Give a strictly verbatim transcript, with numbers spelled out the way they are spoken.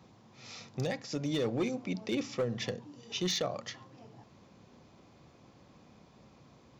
Next year will be different, he thought.